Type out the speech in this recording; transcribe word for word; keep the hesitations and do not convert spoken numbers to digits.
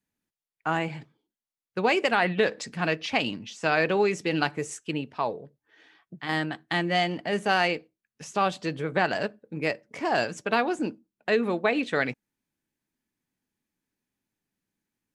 I, the way that I looked kind of changed. So I'd always been like a skinny pole. Um, and then as I started to develop and get curves, but I wasn't overweight or anything.